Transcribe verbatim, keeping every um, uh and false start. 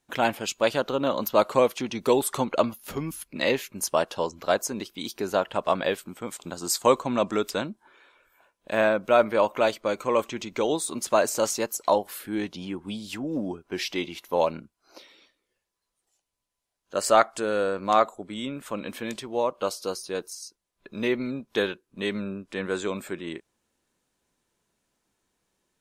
kleinen Versprecher drinne, und zwar Call of Duty Ghosts kommt am fünften elften zweitausenddreizehn, nicht wie ich gesagt habe am elften fünften Das ist vollkommener Blödsinn. Äh, bleiben wir auch gleich bei Call of Duty Ghosts, und zwar ist das jetzt auch für die Wii U bestätigt worden. Das sagte Mark Rubin von Infinity Ward, dass das jetzt neben der neben den Versionen für die